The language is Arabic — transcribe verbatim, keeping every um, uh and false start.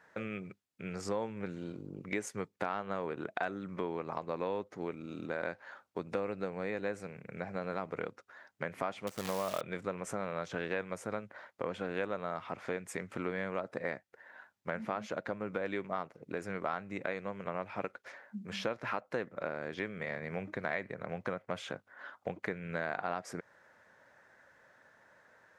كان نظام الجسم بتاعنا والقلب والعضلات وال... والدورة الدموية لازم ان احنا نلعب رياضة. ما ينفعش مثلا ان هو نفضل مثلا انا شغال مثلا، ببقى شغال انا حرفيا تسعين في المية من الوقت قاعد. ما ينفعش اكمل بقى اليوم قاعدة، لازم يبقى عندي اي نوع من انواع الحركة. مش شرط حتى يبقى جيم، يعني ممكن عادي انا ممكن اتمشى، ممكن العب